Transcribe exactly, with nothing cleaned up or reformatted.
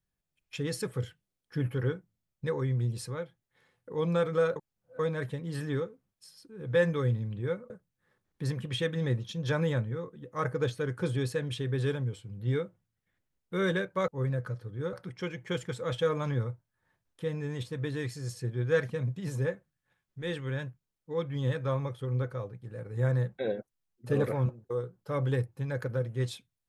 Şeyi sıfır. Kültürü, ne oyun bilgisi var. Onlarla oynarken izliyor. S- Ben de oynayayım diyor. Bizimki bir şey bilmediği için canı yanıyor. Arkadaşları kızıyor, sen bir şey beceremiyorsun diyor. Öyle bak oyuna katılıyor. Artık çocuk kös kös aşağılanıyor. Kendini işte beceriksiz hissediyor derken biz de mecburen o dünyaya dalmak zorunda kaldık ileride. Yani Evet. Doğru. telefon, tabletti ne kadar geç